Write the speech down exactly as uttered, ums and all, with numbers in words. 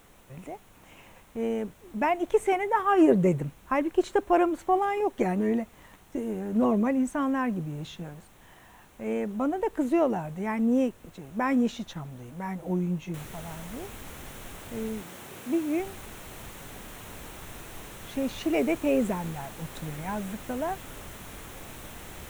Ee, ben iki senede hayır dedim. Halbuki hiç de paramız falan yok yani, öyle e, normal insanlar gibi yaşıyoruz. Ee, bana da kızıyorlardı yani niye, ben Yeşilçam'dayım, ben oyuncuyum falan diye. Ee, bir gün şey, Şile'de teyzemler oturuyor, yazlıktalar.